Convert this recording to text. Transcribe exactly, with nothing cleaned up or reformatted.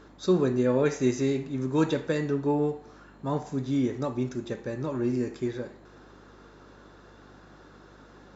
so when they always they say if you go Japan don't go Mount Fuji you have not been to Japan not really the case right